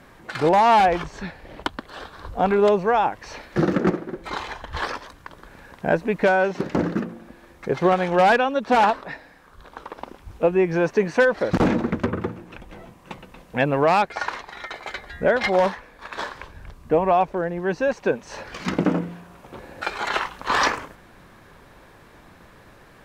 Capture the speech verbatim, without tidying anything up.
glides under those rocks. That's because it's running right on the top of the existing surface. And the rocks, therefore, don't offer any resistance.